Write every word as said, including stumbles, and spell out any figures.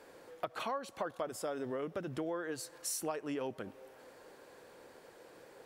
A car is parked by the side of the road, but the door is slightly open.